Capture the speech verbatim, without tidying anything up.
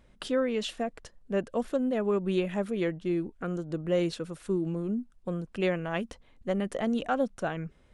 Curious fact that often there will be a heavier dew under the blaze of a full moon on a clear night than at any other time.